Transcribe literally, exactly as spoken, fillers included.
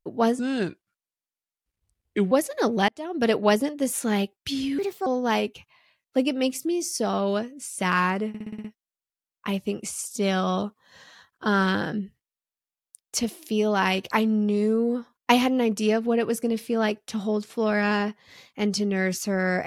it wasn't, it wasn't a letdown, but it wasn't this like beautiful, like, like it makes me so sad, I think still, um, to feel like I knew I had an idea of what it was going to feel like to hold Flora and to nurse her